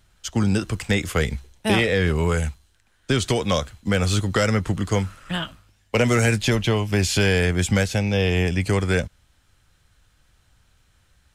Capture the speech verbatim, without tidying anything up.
skulle ned på knæ for en. Ja. Det er jo øh, det er jo stort nok, men altså skulle gøre det med publikum. Ja. Hvordan vil du have det, Jojo, hvis, øh, hvis Mads han, øh, lige gjorde det der?